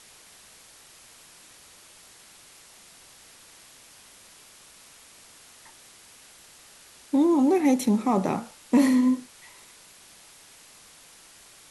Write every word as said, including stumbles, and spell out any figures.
嗯，那还挺好的。